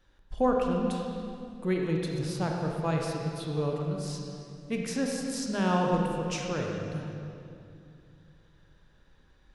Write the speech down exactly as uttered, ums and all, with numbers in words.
Portland, greatly to the sacrifice of its wilderness, exists now but for trade.